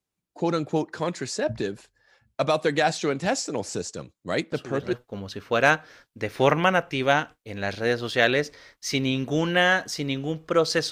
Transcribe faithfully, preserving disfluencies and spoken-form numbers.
quote unquote contraceptive about their gastrointestinal system, right? The purpose. Como si fuera de forma nativa en las redes sociales, sin ninguna, sin ningún proceso